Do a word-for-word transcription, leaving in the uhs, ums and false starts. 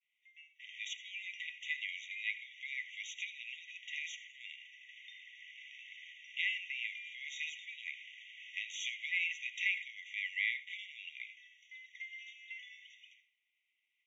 surveys the takeoff area calmly.